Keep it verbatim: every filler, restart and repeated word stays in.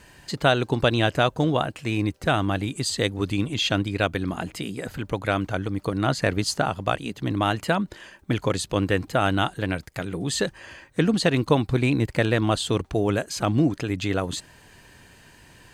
tal-kumpanija tagħkom waqt li nittama li issegwu din ix-xandira bil-Malti. Fil-programm tal-lum ikunna servizz ta' aħbarijiet minn Malta mill-korrispondent tagħna Leonard Kallus. Illum ser inkompli nitkellem ma' Sur Paul Samut li ġie